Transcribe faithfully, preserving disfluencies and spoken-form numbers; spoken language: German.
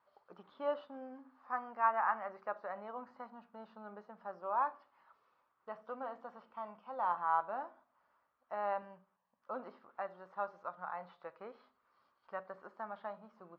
Die Kirschen fangen gerade an, also ich glaube, so ernährungstechnisch bin ich schon so ein bisschen versorgt. Das Dumme ist, dass ich keinen Keller habe. Ähm, und ich, also das Haus ist auch nur einstöckig. Ich glaube, das ist dann wahrscheinlich nicht so gut